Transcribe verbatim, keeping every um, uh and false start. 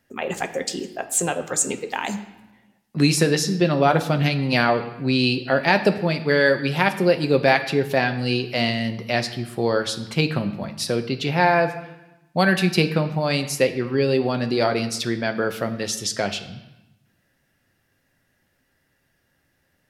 might affect their teeth. That's another person who could die. Lisa, this has been a lot of fun hanging out. We are at the point where we have to let you go back to your family and ask you for some take-home points. So did you have one or two take-home points that you really wanted the audience to remember from this discussion?